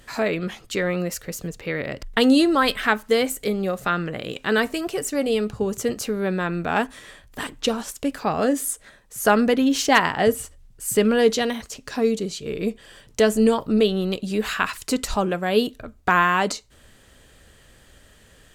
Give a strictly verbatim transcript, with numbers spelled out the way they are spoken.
home during this Christmas period. And you might have this in your family. And I think it's really important to remember that just because somebody shares similar genetic code as you does not mean you have to tolerate bad